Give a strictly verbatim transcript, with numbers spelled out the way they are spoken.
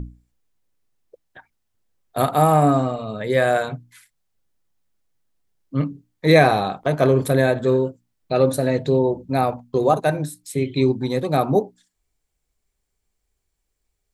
Ah, ah, ya. Mm, iya, kan kalau misalnya itu kalau misalnya itu nggak keluar kan si Q B-nya itu ngamuk.